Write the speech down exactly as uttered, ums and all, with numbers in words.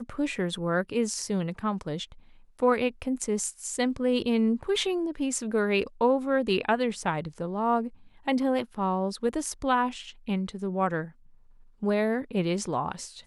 The pusher's work is soon accomplished, for it consists simply in pushing the piece of gurry over the other side of the log until it falls with a splash into the water, where it is lost.